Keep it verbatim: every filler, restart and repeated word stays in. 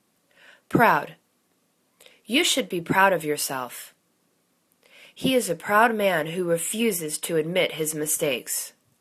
Proud. You should be proud of yourself. He is a proud man who refuses to admit his mistakes.